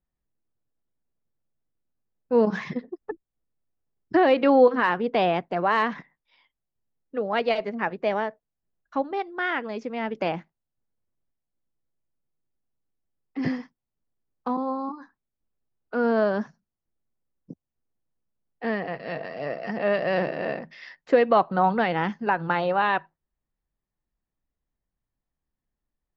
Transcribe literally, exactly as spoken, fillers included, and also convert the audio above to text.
โอ้เคยดูค่ะพี่แต่แต่ว่าหนูอะอยากจะถามพี่แต่ว่าเขาแม่นมากเลยใช่ไหมคะพี่แต่อ๋อเออเออเออเออเออเออเออเออช่วยบอกน้องหน่อยนะหลังไมค์ว่า